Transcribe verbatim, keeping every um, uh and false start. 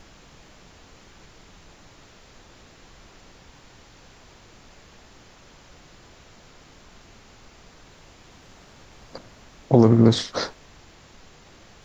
Olabilir.